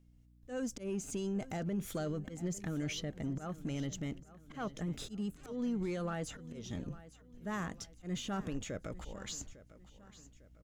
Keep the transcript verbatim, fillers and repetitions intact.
Those days, seeing the ebb and flow of business ownership and wealth management helped Ankiti fully realize her vision. That and a shopping trip, of course.